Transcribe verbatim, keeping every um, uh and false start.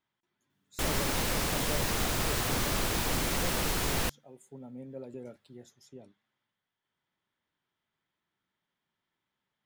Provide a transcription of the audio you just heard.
Segons el fonament de la jerarquia social.